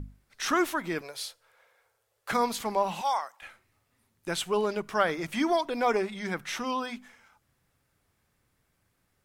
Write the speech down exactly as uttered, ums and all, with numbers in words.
True forgiveness comes from a heart that's willing to pray. If you want to know that you have truly